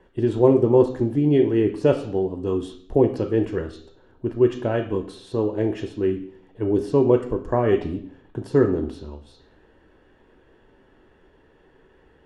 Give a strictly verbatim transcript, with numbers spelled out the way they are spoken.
It is one of the most conveniently accessible of those points of interest with which guidebooks so anxiously and with so much propriety concern themselves.